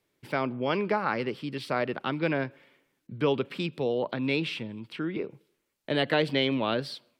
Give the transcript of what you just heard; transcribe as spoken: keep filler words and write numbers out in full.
He found one guy that he decided, I'm going to build a people, a nation through you. And that guy's name was